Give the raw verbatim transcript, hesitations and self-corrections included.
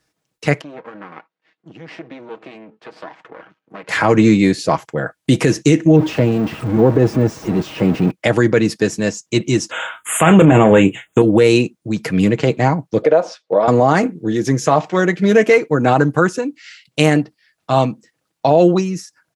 techie or not, you should be looking to software. Like, how do you use software? Because it will change your business. It is changing everybody's business. It is fundamentally the way we communicate now. Look at us. We're online. We're using software to communicate. We're not in person. And um, always